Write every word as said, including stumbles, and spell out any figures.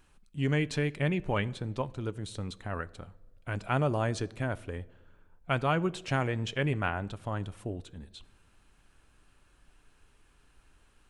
You may take any point in Doctor Livingstone's character and analyze it carefully, and I would challenge any man to find a fault in it.